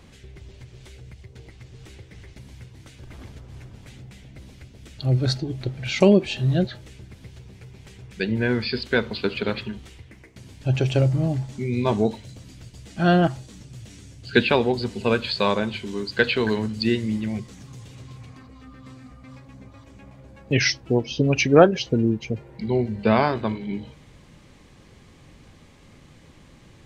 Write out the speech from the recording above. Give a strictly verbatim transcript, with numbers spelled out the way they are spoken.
А Вествуд-то пришел вообще, нет? Да они, наверное, все спят после вчерашнего. А что вчера было? На ВОК. А, -а, а. Скачал ВОК за полтора часа, а раньше бы скачивал его день минимум. И что, всю ночь играли, что ли, или что? Ну да, там